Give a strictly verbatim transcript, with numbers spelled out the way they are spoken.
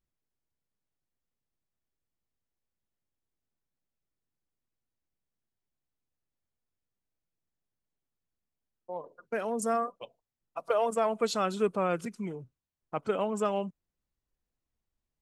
Bon, après onze ans, après onze ans, on peut changer de paradigme. Après onze ans,